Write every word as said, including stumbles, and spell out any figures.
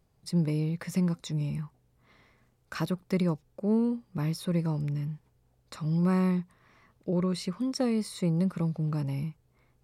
지금 매일 그 생각 중이에요. 가족들이 없고 말소리가 없는 정말 오롯이 혼자일 수 있는 그런 공간에